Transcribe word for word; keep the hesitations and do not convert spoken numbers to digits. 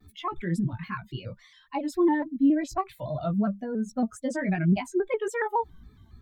chapters and what have you. I just want to be respectful of what those books deserve, and I'm guessing that they deserve